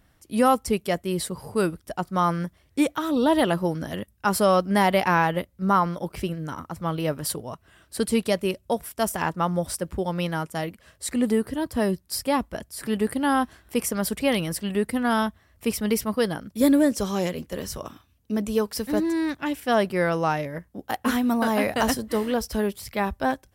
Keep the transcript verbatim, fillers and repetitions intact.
Jag tycker att det är så sjukt att man i alla relationer, alltså när det är man och kvinna, att man lever så, så tycker jag att det oftast är att man måste påminna att så här, skulle du kunna ta ut skräpet? Skulle du kunna fixa med sorteringen? Skulle du kunna fixa med diskmaskinen? Genuint så har jag inte det så. Men det är också för att... Mm, I feel like you're a liar. I'm a liar. Alltså Douglas tar ut skräpet